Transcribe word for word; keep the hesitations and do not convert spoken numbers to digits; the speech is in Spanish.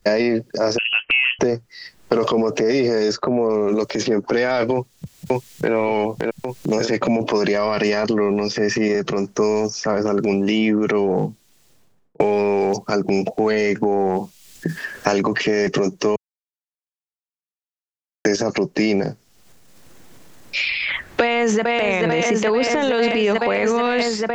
ahí hacer, pero como te dije, es como lo que siempre hago, pero, pero no sé cómo podría variarlo, no sé si de pronto sabes algún libro o algún juego, algo que de pronto esa rutina. Pues depende, si te gustan los videojuegos